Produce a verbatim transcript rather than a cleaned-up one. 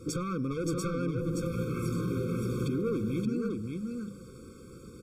Time and all the time. Do you really mean that?